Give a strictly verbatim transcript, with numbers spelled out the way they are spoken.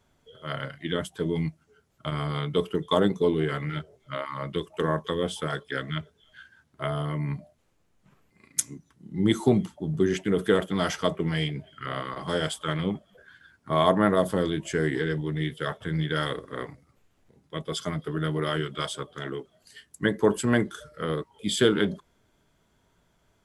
ირასთებում დოქტორ Karen Koluyan, დოქტორ Artaga Saakyan, Mikhum Bujishtinovki artan ashkhatumein Hayastanu, Armen Rafaelich Erebuni artan ira պատասխանատվելավոր այո դասատնելու։ Մենք փորձում ենք կիսել այդ